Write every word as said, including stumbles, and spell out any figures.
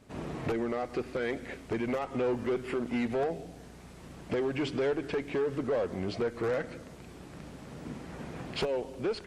They were not to think. They did not know good from evil. They were just there to take care of the garden. Is that correct? So this